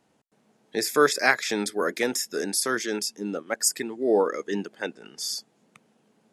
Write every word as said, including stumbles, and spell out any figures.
His first actions were against the insurgents in the Mexican War of Independence.